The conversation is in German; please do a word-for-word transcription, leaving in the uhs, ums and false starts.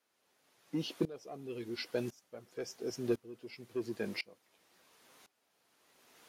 Ich bin das andere Gespenst beim Festessen der britischen Präsidentschaft.